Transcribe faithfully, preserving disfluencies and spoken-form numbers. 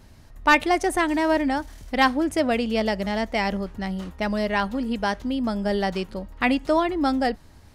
पाटलाच्या सांगण्यावरनं राहुलचे वडील या लग्नाला तयार होत नाही। त्यामुळे राहुल ही बातमी मंगलला देतो आणि तो आणि मंगल